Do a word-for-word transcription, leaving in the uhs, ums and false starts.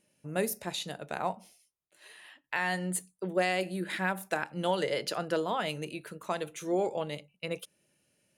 most passionate about, and where you have that knowledge underlying that you can kind of draw on it in a